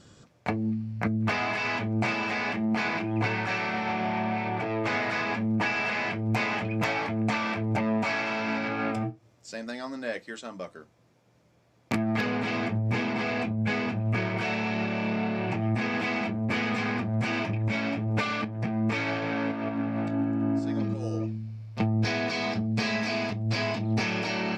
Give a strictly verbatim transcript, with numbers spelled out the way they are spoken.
Same thing on the neck. Here's humbucker.